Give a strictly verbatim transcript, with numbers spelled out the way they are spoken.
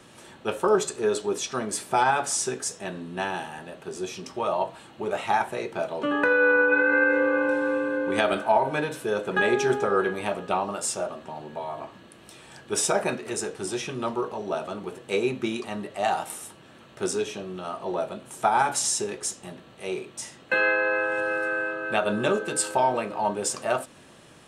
The first is with strings five, six, and nine at position twelve with a half A pedal. We have an augmented fifth, a major third, and we have a dominant seventh on the bottom. The second is at position number eleven with A, B, and F, position uh, eleven, five, six, and eight. Now the note that's falling on this F